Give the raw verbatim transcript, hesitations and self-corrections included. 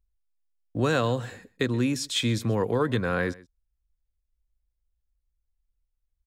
Well, at least she's more organized.